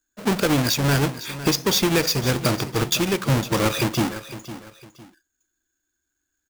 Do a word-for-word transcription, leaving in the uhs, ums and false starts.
cuenta binacional es posible acceder tanto por Chile como por Argentina.